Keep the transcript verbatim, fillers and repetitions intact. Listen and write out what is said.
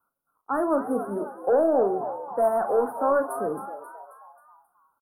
I will give you all their authority.